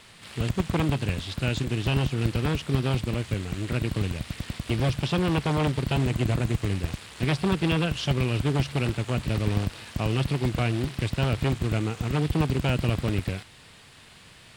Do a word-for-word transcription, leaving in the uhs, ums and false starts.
Les vuit quaranta-tres, està sintonitzant el noranta-dos coma dos de l'F M, en Ràdio Calella. I vos passem una nota molt important d'aquí de Ràdio Calella. Aquesta matinada, sobre les dues quaranta-quatre, el nostre company, que estava fent programa, ha rebut una trucada telefònica.